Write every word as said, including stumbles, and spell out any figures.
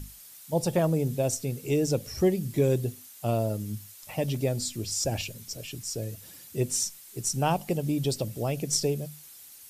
multifamily investing is a pretty good um, hedge against recessions, I should say. It's it's not going to be just a blanket statement.